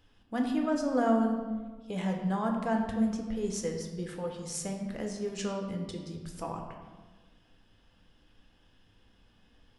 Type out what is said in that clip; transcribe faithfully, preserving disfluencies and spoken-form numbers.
When he was alone, he had not gone twenty paces before he sank as usual into deep thought.